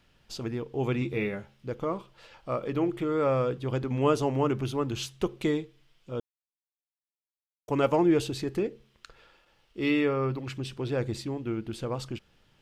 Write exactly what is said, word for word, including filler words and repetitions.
Ça veut dire over the air, d'accord? euh, Et donc, euh, il y aurait de moins en moins le besoin de stocker euh, qu'on a vendu à la société. Et euh, donc, je me suis posé la question de, de savoir ce que je...